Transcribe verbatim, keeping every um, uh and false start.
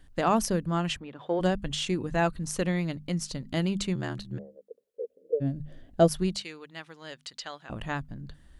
They also admonished me to hold up and shoot without considering an instant any two mounted men, else we two would never live to tell how it happened.